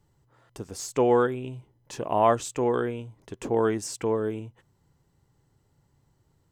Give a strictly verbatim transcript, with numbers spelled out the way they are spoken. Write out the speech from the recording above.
to the story, to our story, to Tori's story.